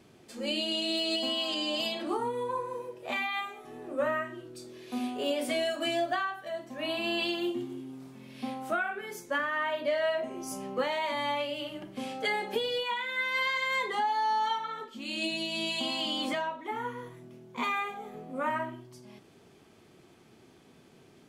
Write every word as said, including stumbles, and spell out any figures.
Between wrong and right is a will of a tree. From a spider's web, the piano keys are black and white.